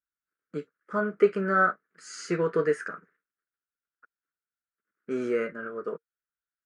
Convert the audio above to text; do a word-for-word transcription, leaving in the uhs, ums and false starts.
一般的な仕事ですかね。いいえ、なるほど。